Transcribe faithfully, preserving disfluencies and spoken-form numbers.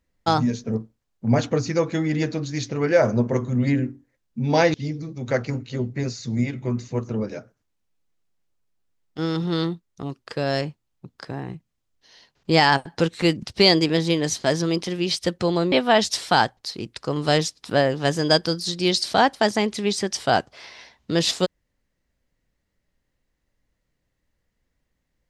todos os Ah, dias. tra- O mais parecido ao que eu iria todos os dias trabalhar. Não procuro ir mais ido do que aquilo que eu penso ir quando for trabalhar. uhum, ok, ok. Yeah, porque depende, imagina, se faz uma entrevista para uma mulher, vais de fato, e tu, como vais, vai- vais andar todos os dias de fato, vais à entrevista de fato. Mas se for